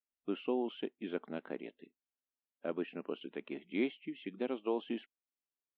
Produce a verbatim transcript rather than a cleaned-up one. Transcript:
высовывался из окна кареты. Обычно после таких действий всегда раздавался испуг.